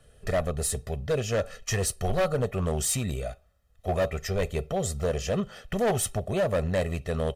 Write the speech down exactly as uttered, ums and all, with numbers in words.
трябва да се поддържа чрез полагането на усилия. Когато човек е по-сдържан, това успокоява нервите на